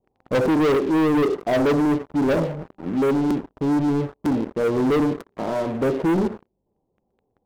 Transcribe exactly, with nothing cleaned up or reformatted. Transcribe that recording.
Tapi dia ia learning skill lah, learning skill, kalau learn uh, baking